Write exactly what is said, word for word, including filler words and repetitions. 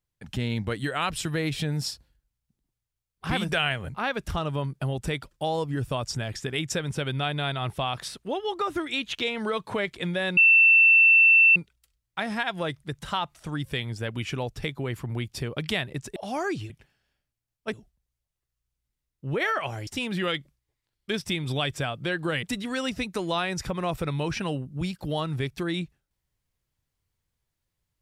game, but your observations, I have, a, dialing. I have a ton of them, and we'll take all of your thoughts next at eight seven seven, nine nine on Fox. Well, we'll go through each game real quick, and then I have like the top three things that we should all take away from week two. Again, it's are you? Like, where are you? Teams you're like, this team's lights out. They're great. Did you really think the Lions coming off an emotional week one victory